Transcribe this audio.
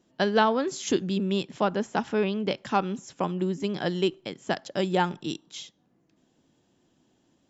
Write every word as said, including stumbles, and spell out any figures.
allowance should be made for the suffering that comes from losing a leg at such a young age